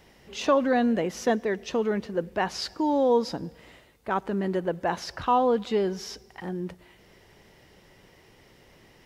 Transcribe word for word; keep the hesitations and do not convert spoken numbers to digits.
children. They sent their children to the best schools and got them into the best colleges. And